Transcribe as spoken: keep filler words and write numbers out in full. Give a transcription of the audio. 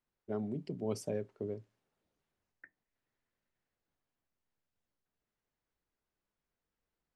Era muito bom essa época, velho.